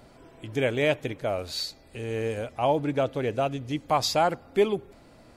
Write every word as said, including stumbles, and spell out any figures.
hidrelétricas, é, a obrigatoriedade de passar pelo